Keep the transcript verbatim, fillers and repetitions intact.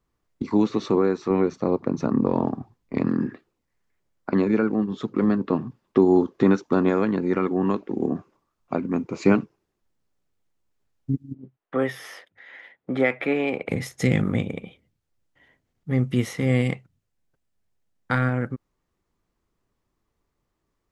Y justo sobre eso he estado pensando en añadir algún suplemento. ¿Tú tienes planeado añadir alguno a tu alimentación? Mm, Pues ya que este me, me empiece a